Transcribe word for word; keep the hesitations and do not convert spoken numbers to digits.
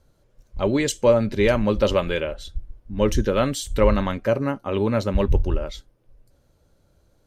Avui es poden triar moltes banderes. Molts ciutadans troben a mancar-ne algunes de molt populars.